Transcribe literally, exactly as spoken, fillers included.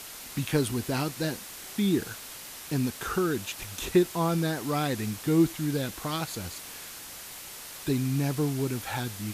Because without that fear and the courage to get on that ride and go through that process, they never would have had the